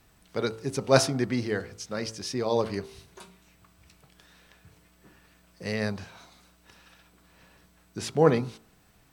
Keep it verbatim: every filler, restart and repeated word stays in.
But it, it's a blessing to be here. It's nice to see all of you. And this morning,